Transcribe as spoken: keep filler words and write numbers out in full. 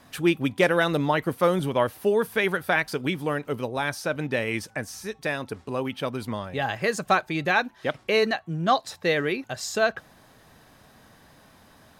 Each week, we get around the microphones with our four favorite facts that we've learned over the last seven days and sit down to blow each other's minds. Yeah, here's a fact for you, Dad. Yep. In knot theory, a circle...